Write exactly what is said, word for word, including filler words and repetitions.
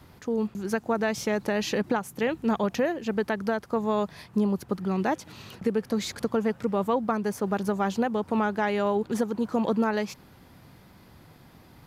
Tu zakłada się też plastry na oczy, żeby tak dodatkowo nie móc podglądać. Gdyby ktoś, ktokolwiek próbował, bandy są bardzo ważne, bo pomagają zawodnikom odnaleźć